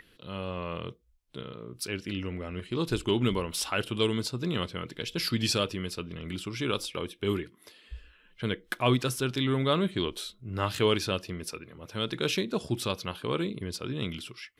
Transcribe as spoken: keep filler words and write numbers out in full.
წერტილი რომ განვიხილოთ, ეს გვეუბნება რომ საერთოდ არ უმეცადინია მათემატიკაში და შვიდი საათი იმეცადინა ინგლისურში, რაც რა ვიცი, ბევრია. შემდეგ ყავითას წერტილი რომ განვიხილოთ, ნახევარი საათი იმეცადინა მათემატიკაში და ხუთ საათ ნახევარი იმეცადინა ინგლისურში.